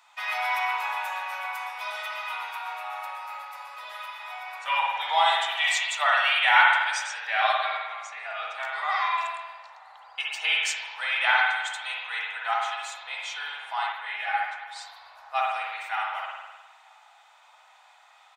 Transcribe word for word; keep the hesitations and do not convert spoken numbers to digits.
So we want to introduce you to our lead actor, Missus Adele. Go and say hello to everyone. It takes great actors to make great productions, so make sure you find great actors. Luckily, we found one.